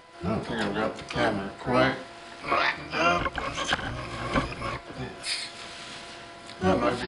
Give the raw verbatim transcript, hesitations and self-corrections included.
I don't think I've got the camera quite right now. That might be